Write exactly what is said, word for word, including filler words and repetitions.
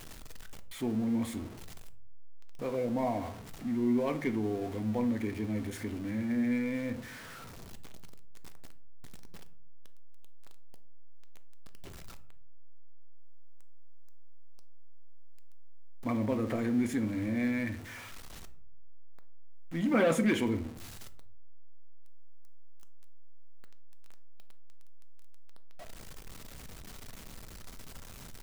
そう思います。だからまあいろいろあるけど頑張んなきゃいけないですけどね。まだまだ大変ですよね。今休みでしょ。でも